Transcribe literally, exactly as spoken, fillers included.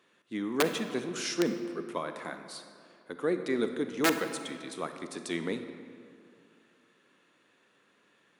"You wretched little shrimp," replied Hans. "A great deal of good your gratitude is likely to do me."